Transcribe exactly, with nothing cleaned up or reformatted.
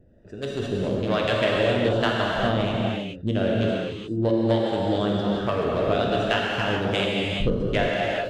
So this was the one, like, okay, I understand I'm playing, you know, lots of lines of code, like I understand how the game is put together.